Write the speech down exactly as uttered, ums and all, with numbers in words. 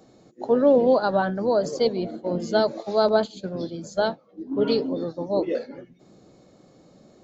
Kuri ubu abantu bose bifuza kuba bacururiza kuri uru rubuga